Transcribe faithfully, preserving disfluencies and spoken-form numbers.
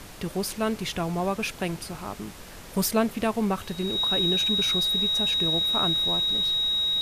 Russland die Staumauer gesprengt zu haben. Russland wiederum machte den ukrainischen Beschuss für die Zerstörung verantwortlich.